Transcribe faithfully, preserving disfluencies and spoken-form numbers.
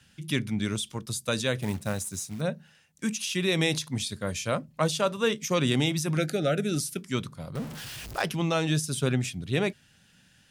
İlk girdim Eurosport'a stajyerken internet sitesinde. Üç kişiyle yemeğe çıkmıştık aşağı. Aşağıda da şöyle yemeği bize bırakıyorlardı. Biz ısıtıp yiyorduk abi. Belki bundan önce size söylemişimdir. Yemek